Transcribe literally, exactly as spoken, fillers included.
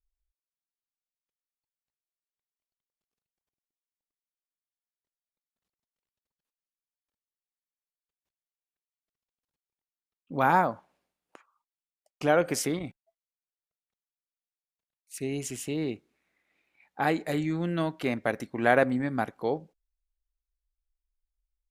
Wow, claro que sí. Sí, sí, sí. Hay, hay uno que en particular a mí me marcó.